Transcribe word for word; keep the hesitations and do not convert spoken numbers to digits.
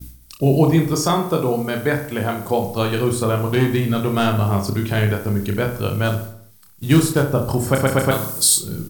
Och, och det intressanta då med Betlehem kontra Jerusalem, och det är ju dina domäner här så du kan ju detta mycket bättre, men just detta profet